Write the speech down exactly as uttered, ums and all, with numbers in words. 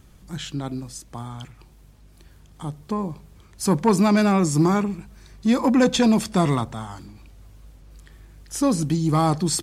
až na dno spár. A to, co poznamenal zmar, je oblečeno v tarlatánu. Co zbývá tu